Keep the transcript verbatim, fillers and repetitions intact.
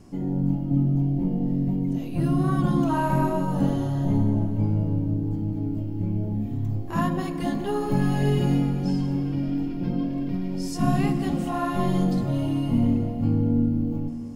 that you won't allow it. I make a noise so you can find me.